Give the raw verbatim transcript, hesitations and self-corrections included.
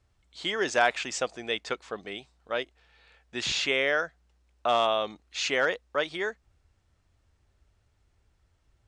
here is actually something they took from me, right? The share, um, share it right here.